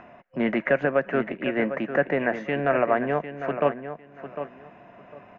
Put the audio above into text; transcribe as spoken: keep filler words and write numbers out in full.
Nire ikasle batzuek identitate nazionala baino futbol